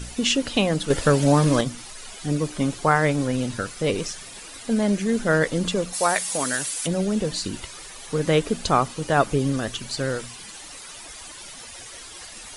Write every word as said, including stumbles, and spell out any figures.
He shook hands with her warmly and looked inquiringly in her face, and then drew her into a quiet corner in a window seat where they could talk without being much observed.